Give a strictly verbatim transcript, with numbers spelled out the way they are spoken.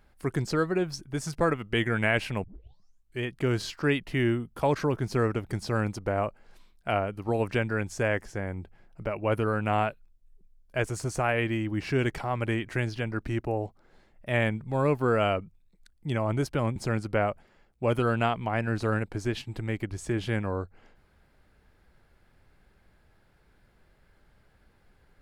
For conservatives, this is part of a bigger national. It goes straight to cultural conservative concerns about uh, the role of gender and sex, and about whether or not, as a society, we should accommodate transgender people. And moreover, uh, you know, on this bill, concerns about whether or not minors are in a position to make a decision, or